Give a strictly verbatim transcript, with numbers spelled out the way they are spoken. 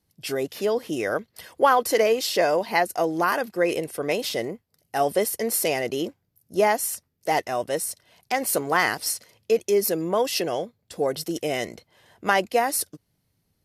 Drake Hill here. While today's show has a lot of great information, Elvis insanity, yes, that Elvis, and some laughs, it is emotional towards the end. My guest